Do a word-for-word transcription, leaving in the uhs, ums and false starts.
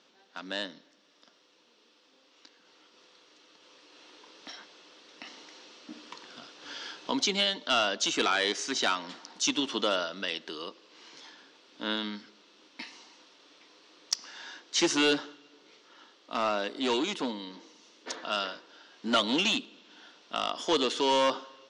아멘.我们今天呃继续来思想基督徒的美德。嗯，其实呃有一种呃能力啊、呃，或者说